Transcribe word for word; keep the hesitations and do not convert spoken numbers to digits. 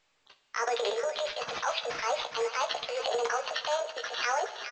Aber inhaltlich ist es aufschlussreich, eine Reise in den Raum zu stellen und zu schauen,